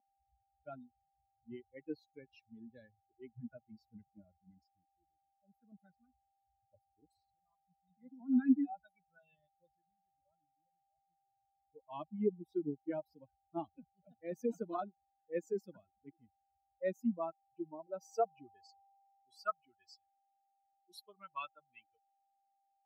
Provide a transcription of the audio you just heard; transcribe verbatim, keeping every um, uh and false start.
कल ये at a stretch मिल जाए तो एक घंटा तीस मिनट में आर्गूमेंट्स कंक्लूड हो जाए। कम से कम फैसला ऑफ कोर्स तो आप ये मुझसे रोक के आप सवाल हाँ ऐसे सवाल ऐसे सवाल देखिए, ऐसी बात जो मामला सब जुडिस है, जो सब जुडिस है उस पर मैं बात अब नहीं करूँ।